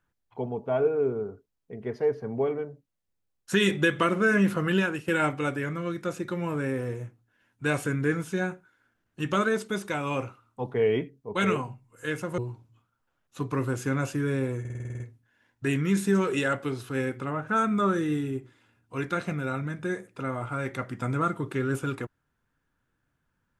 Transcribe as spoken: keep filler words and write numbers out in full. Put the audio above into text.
como tal, en qué se desenvuelven. Sí, de parte de mi familia, dijera, platicando un poquito así como de, de ascendencia, mi padre es pescador. Ok, ok, Bueno, esa fue su, su profesión así de, de inicio y ya pues fue trabajando y ahorita generalmente trabaja de capitán de barco, que él es el que